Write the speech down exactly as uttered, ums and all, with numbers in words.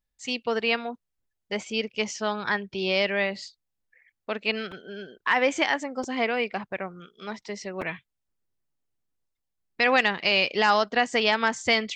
Sí, podríamos decir que son antihéroes, porque n- n- a veces hacen cosas heroicas, pero n- no estoy segura. Pero bueno, eh, la otra se llama Sentry.